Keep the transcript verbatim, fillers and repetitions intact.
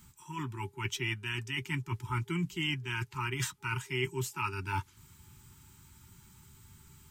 هولبروک و چې د ډیکن په پوهنتون کې د تاریخ برخې استاد ده.